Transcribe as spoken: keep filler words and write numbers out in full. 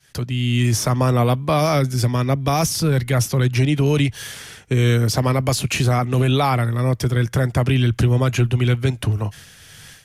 di Saman Abbas, Saman Abbas, ergastolo ai genitori. eh, Saman Abbas uccisa a Novellara nella notte tra il trenta aprile e il primo maggio del duemilaventuno.